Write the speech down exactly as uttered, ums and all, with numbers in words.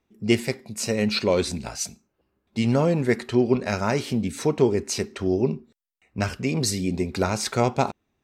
defekten Zellen schleusen lassen. Die neuen Vektoren erreichen die Photorezeptoren, nachdem sie in den Glaskörper